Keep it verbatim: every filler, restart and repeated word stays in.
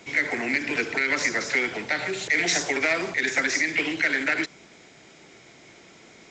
con aumento de pruebas y rastreo de contagios. Hemos acordado el establecimiento de un calendario